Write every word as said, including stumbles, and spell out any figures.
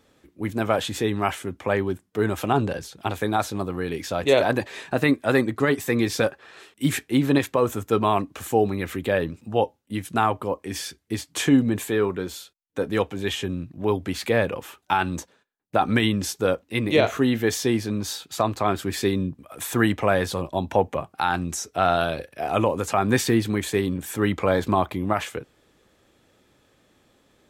We've never actually seen Rashford play with Bruno Fernandes, and I think that's another really exciting. Yeah. And I think I think the great thing is that if, even if both of them aren't performing every game, what you've now got is is two midfielders that the opposition will be scared of, and that means that in, yeah. in previous seasons, sometimes we've seen three players on, on Pogba, and uh, a lot of the time this season we've seen three players marking Rashford.